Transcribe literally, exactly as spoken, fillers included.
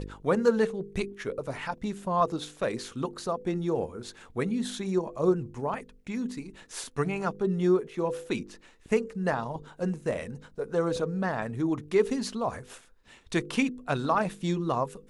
fact, when the little picture of a happy father's face looks up in yours, when you see your own bright beauty springing up anew at your feet, think now and then that there is a man who would give his life to keep a life you love